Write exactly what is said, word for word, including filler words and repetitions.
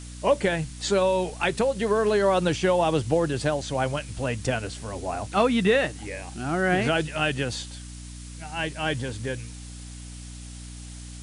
Okay, so I told you earlier on the show I was bored as hell, so I went and played tennis for a while. Oh, you did? Yeah. All right. I, I just, I, I just didn't